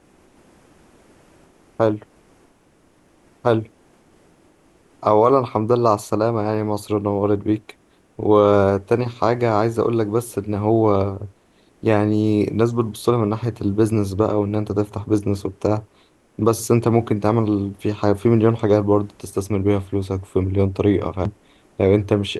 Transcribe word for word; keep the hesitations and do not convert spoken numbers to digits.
حلو. حلو. اولا الحمد لله على السلامة، يعني مصر نورت بيك. وتاني حاجة عايز اقول لك بس ان هو يعني الناس بتبصلها من ناحية البيزنس بقى، وان انت تفتح بيزنس وبتاع. بس انت ممكن تعمل في حاجة، في مليون حاجات برضه تستثمر بيها فلوسك في مليون طريقة، فاهم؟ لو انت مش